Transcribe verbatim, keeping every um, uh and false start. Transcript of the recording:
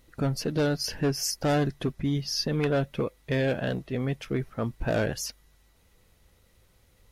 He considers his style to be similar to Air and Dimitri from Paris.